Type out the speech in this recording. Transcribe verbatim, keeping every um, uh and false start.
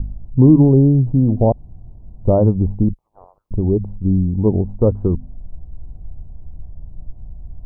Moodily, he walked side of the steep to which the little structure